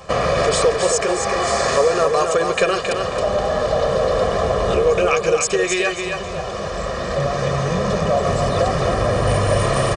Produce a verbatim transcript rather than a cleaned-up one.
كسر بسكن حوينا ضعفي مكانه أنا قلنا عكنا سكيجية